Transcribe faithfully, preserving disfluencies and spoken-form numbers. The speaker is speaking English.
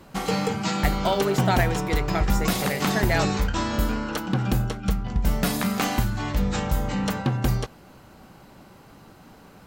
I've always thought I was good at conversation, and it turned out